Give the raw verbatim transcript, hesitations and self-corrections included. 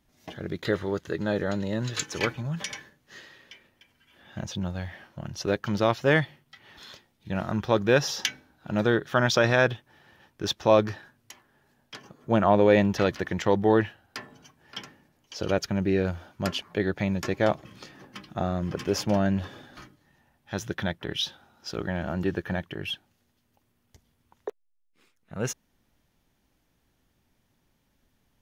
Try to be careful with the igniter on the end if it's a working one. That's another one. So that comes off there. You're going to unplug this. Another furnace I had, this plug went all the way into like the control board. So that's going to be a much bigger pain to take out. Um, but this one has the connectors. So we're going to undo the connectors. Now this